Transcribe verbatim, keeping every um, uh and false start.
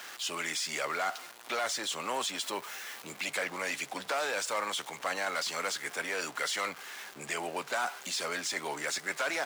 sobre si habla clases o no, si esto implica alguna dificultad. A esta hora nos acompaña la señora secretaria de Educación de Bogotá, Isabel Segovia. Secretaria,